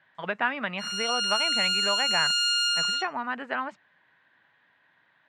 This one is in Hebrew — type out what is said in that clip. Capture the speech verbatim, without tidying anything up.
הרבה פעמים אני אחזיר לו דברים שאני אגיד לו, רגע, אני חושבת שהמועמד הזה לא מספיק